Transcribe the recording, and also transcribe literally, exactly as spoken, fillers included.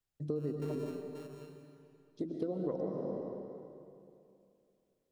Tôi thì không, chỉ chơi bóng rổ.